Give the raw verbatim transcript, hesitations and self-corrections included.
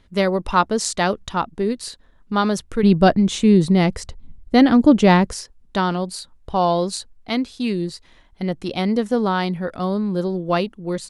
There were Papa's stout top boots, Mama's pretty buttoned shoes next, then Uncle Jack's, Donald's, Paul's, and Hugh's, and at the end of the line her own little white worsted